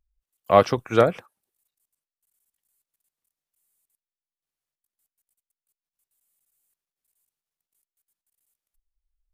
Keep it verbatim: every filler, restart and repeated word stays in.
A, çok güzel.